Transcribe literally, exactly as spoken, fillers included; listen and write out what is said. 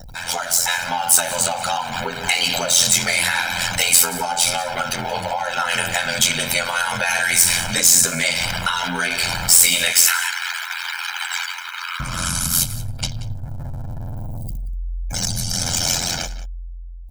Parts at mod cycles dot com with any questions you may have. Thanks for watching our run through of our line of M M G lithium ion batteries. This is The Myth. I'm Rick. See you next time.